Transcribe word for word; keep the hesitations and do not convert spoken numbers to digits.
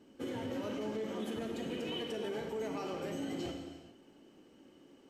और लोग एक दूसरे से चिपके चिपके चले हुए, बुरे हाल हो रहे हैं।